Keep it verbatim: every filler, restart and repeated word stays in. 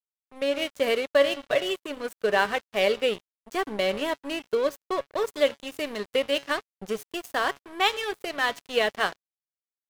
मेरे चेहरे पर एक बड़ी सी मुस्कुराहट फैल गई जब मैंने अपने दोस्त को उस लड़की से मिलते देखा जिसके साथ मैंने उसे मैच किया था।